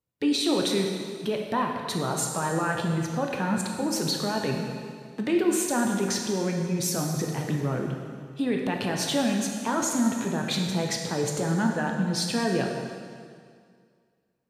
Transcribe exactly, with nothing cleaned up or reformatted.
Be sure to get back to us by liking this podcast or subscribing. The Beatles started exploring new songs at Abbey Road. Here at Backhouse Jones, our sound production takes place down under in Australia.